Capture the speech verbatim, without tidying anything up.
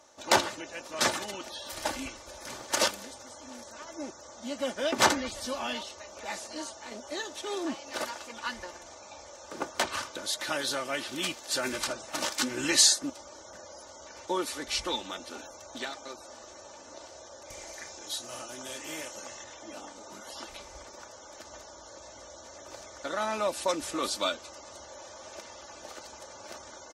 Kommt mit etwas Mut. Die. Du müsst es ihnen sagen. Wir gehörten nicht zu euch. Das ist ein Irrtum. Einer nach dem anderen. Das Kaiserreich liebt seine verdammten Listen. Ulfric Sturmmantel. Jakob. Es war eine Ehre, ja, Ulfric. Ralof von Flusswald.